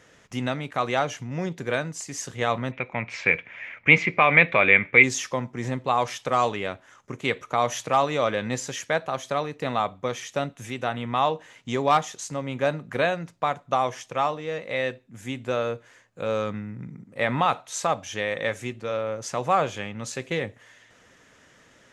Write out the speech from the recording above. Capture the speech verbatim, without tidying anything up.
dinâmica, aliás, muito grande se isso realmente acontecer. Principalmente, olha, em países como, por exemplo, a Austrália. Porquê? Porque a Austrália, olha, nesse aspecto, a Austrália tem lá bastante vida animal e eu acho, se não me engano, grande parte da Austrália é vida, hum, é mato, sabes? É, é vida selvagem, não sei o quê.